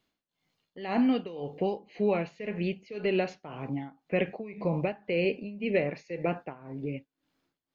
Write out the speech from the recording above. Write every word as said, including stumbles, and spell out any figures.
L'anno dopo fu al servizio della Spagna, per cui combatté in diverse battaglie.